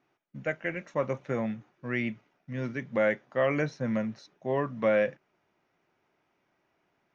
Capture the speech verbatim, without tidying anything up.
The credits for the film read: Music by Carly Simon, scored by